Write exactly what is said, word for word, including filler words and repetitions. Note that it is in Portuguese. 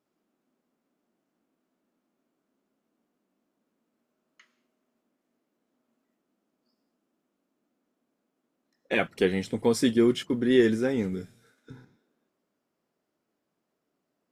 É, porque a gente não conseguiu descobrir eles ainda.